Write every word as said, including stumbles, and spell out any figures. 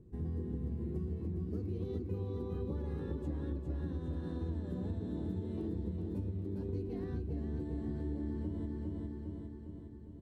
Looking for what I'm trying to find. I think I got